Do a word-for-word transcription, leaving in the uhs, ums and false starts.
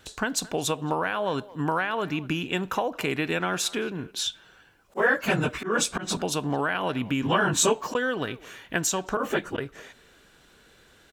principles of morality, morality be inculcated in our students? Where can the purest principles of morality be learned so clearly and so perfectly?